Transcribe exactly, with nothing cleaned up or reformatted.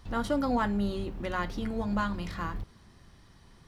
แล้วช่วงกลางวันมีเวลาที่ง่วงบ้างไหมคะ